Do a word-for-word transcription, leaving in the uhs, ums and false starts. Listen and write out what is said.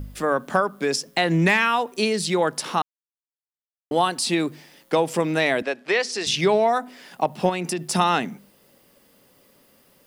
for a purpose, and now is your time. I want to go from there, that this is your appointed time.